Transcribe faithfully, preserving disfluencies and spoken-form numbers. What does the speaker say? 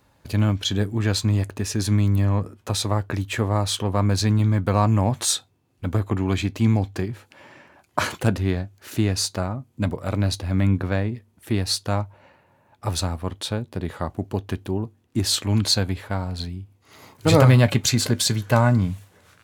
Martino, přijde úžasný, jak ty jsi zmínil ta svá klíčová slova, mezi nimi byla noc, nebo jako důležitý motiv, a tady je fiesta, nebo Ernest Hemingway, fiesta, a v závorce, tedy chápu podtitul, i slunce vychází. No. Že tam je nějaký příslib svítání.